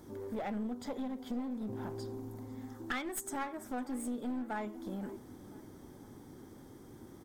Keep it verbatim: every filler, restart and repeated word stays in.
wie eine Mutter ihre Kinder lieb hat. Eines Tages wollte sie in den Wald gehen.